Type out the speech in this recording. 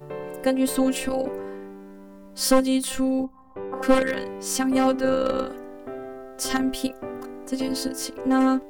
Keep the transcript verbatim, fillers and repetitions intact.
根据诉求设计出客人想要的产品这件事情。那